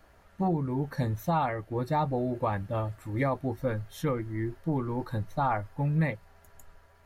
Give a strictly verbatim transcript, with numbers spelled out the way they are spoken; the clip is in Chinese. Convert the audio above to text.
布鲁肯萨尔国家博物馆的主要部分设于布鲁肯萨尔宫内。